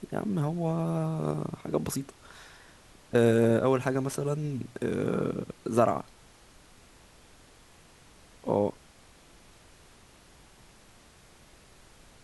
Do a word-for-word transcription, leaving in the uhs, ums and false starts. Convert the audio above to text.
يا عم هو حاجات بسيطة. آه، أول حاجة مثلا آه، زرعة. اه.